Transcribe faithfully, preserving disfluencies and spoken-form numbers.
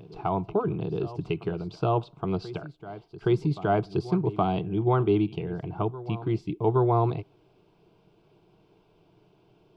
how important it is to take care of themselves from the start. Tracy strives to simplify newborn baby care and help decrease the overwhelm